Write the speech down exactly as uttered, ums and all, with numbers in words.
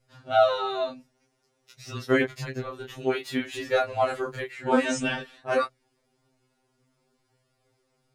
Um, she looks very protective of the toy too. She's got one of her pictures. What is that? I don't.